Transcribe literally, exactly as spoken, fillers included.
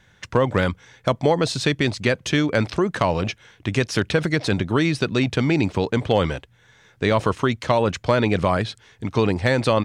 program help more Mississippians get to and through college to get certificates and degrees that lead to meaningful employment. They offer free college planning advice, including hands-on